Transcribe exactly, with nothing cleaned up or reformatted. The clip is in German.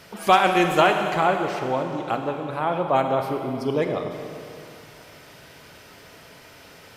war an den Seiten kahl geschoren, die anderen Haare waren dafür umso länger.